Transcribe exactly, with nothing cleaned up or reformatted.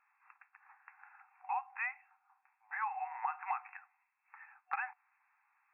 Oddi, bio matematika.